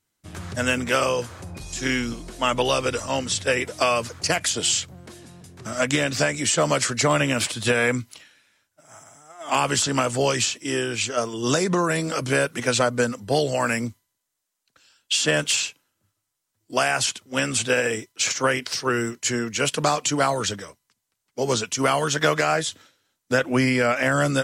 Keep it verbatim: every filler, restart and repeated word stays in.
and then go to my beloved home state of Texas. Uh, again, thank you so much for joining us today. Uh, obviously, my voice is uh, laboring a bit because I've been bullhorning since last Wednesday straight through to just about two hours ago. What was it, two hours ago, guys, that we, uh, Aaron, that